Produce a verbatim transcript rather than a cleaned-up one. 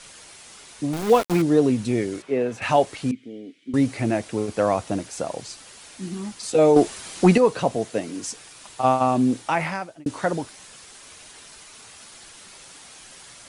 what we really do is help people reconnect with their authentic selves. Mm-hmm. So we do a couple things. Um, I have an incredible